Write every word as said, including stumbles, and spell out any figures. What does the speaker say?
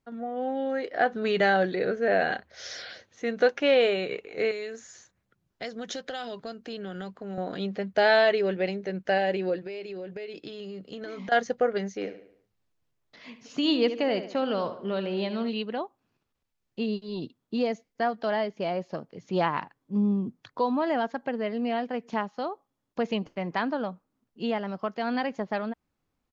Muy admirable, o sea, siento que es, es mucho trabajo continuo, ¿no? Como intentar y volver a intentar y volver y volver y, y, y no darse por vencido. Sí, es que de hecho lo, lo leí en un libro y, y esta autora decía eso, decía, mm, ¿cómo le vas a perder el miedo al rechazo? Pues intentándolo. Y a lo mejor te van a rechazar